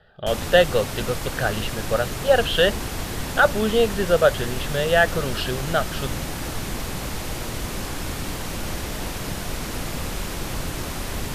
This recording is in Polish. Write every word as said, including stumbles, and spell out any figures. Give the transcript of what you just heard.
Od tego, gdy go spotkaliśmy po raz pierwszy, a później, gdy zobaczyliśmy, jak ruszył naprzód.